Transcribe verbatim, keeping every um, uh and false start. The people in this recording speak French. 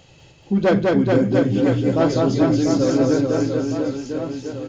Coude à coude, grâce aux